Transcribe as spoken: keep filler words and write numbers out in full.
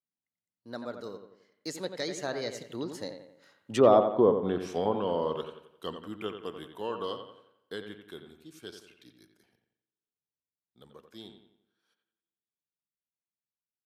Number دو، اس میں کئی سارے ایسے ٹولز ہیں جو آپ کو اپنے فون اور کمپیوٹر پر ریکارڈ اور ایڈٹ کرنے کی فیسلٹی دیتے ہیں۔ نمبر تین،